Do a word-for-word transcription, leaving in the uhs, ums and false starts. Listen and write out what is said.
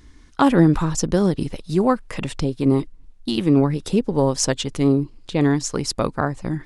Utter impossibility that York could have taken it, even were he capable of such a thing, generously spoke Arthur.